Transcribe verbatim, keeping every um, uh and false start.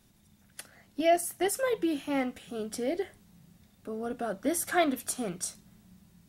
Yes, this might be hand-painted, but what about this kind of tint?